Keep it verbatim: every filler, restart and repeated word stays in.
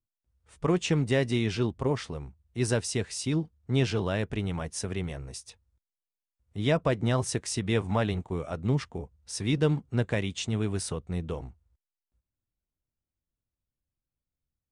Впрочем, дядя и жил прошлым, изо всех сил, не желая принимать современность. Я поднялся к себе в маленькую однушку с видом на коричневый высотный дом.